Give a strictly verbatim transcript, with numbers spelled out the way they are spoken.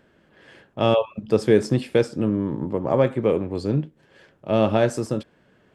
Ähm, dass wir jetzt nicht fest in einem, beim Arbeitgeber irgendwo sind, äh, heißt es natürlich.